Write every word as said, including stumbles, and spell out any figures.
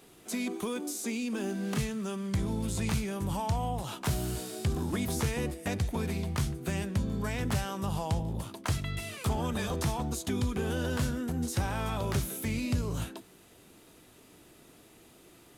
He put semen in the museum hall. Reef said equity, then ran down the hall. Cornell taught the students how to feel.